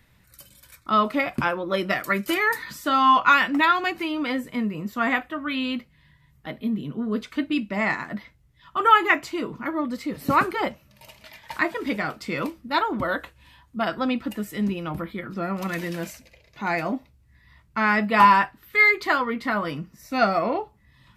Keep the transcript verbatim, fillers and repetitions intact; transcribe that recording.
Okay, I will lay that right there. So uh, now my theme is ending. So I have to read an ending, ooh, which could be bad. Oh no, I got two. I rolled a two, so I'm good. I can pick out two. That'll work. But let me put this ending over here, so I don't want it in this pile. I've got fairy tale retelling. So